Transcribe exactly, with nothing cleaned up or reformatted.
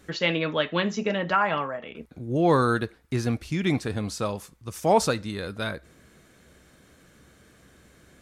understanding of, like, when's he going to die already? Ward is imputing to himself the false idea that